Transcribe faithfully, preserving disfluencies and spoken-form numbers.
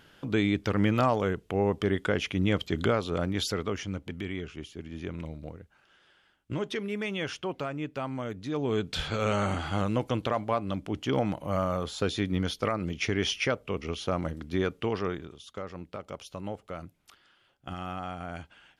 Да и терминалы по перекачке нефти, газа, они сосредоточены на побережье Средиземного моря. Но, тем не менее, что-то они там делают, но контрабандным путем с соседними странами, через Чад тот же самый, где тоже, скажем так, обстановка